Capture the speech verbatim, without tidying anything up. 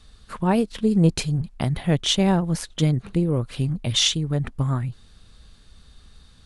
quietly knitting, and her chair was gently rocking as she went by.